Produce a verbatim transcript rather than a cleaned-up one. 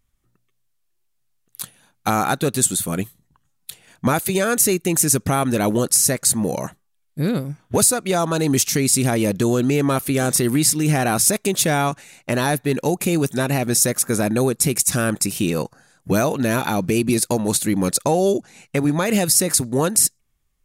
Uh, I thought this was funny. My fiance thinks it's a problem that I want sex more. Ooh. What's up, y'all? My name is Tracy. How y'all doing? Me and my fiance recently had our second child, and I've been okay with not having sex because I know it takes time to heal. Well, now our baby is almost three months old, and we might have sex once